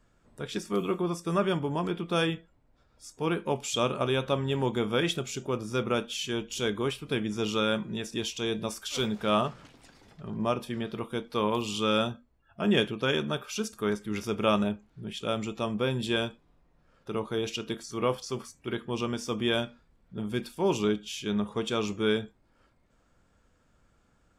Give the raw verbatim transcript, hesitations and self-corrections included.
Tak się swoją drogą zastanawiam, bo mamy tutaj spory obszar, ale ja tam nie mogę wejść, na przykład zebrać czegoś. Tutaj widzę, że jest jeszcze jedna skrzynka. Martwi mnie trochę to, że... A nie, tutaj jednak wszystko jest już zebrane. Myślałem, że tam będzie trochę jeszcze tych surowców, z których możemy sobie wytworzyć, no chociażby